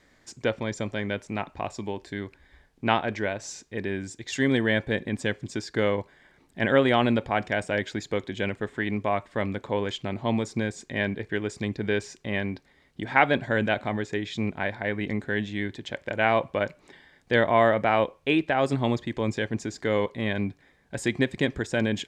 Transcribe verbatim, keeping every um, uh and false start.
It's definitely something that's not possible to not address. It is extremely rampant in San Francisco. And early on in the podcast, I actually spoke to Jennifer Friedenbach from the Coalition on Homelessness. And if you're listening to this and you haven't heard that conversation, I highly encourage you to check that out. But there are about eight thousand homeless people in San Francisco, and a significant percentage